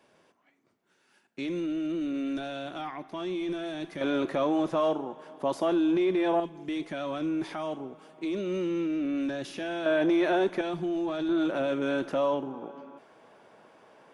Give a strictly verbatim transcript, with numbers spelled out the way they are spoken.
إنا أعطيناك الكوثر فصل لربك وانحر إن شانئك هو الأبتر.